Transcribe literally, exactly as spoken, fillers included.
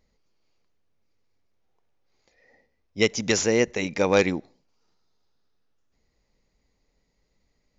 Я тебе за это и говорю.